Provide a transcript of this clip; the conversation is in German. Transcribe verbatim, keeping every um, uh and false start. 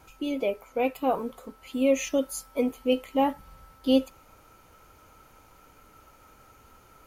Das Spiel der Cracker- und Kopierschutz-Entwickler geht